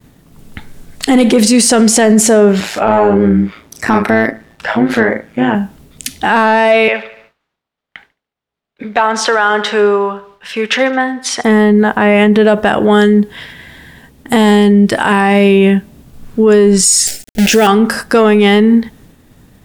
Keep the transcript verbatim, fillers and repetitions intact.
And it gives you some sense of um, comfort. Comfort, yeah. I bounced around to a few treatments, and I ended up at one, and I was drunk going in,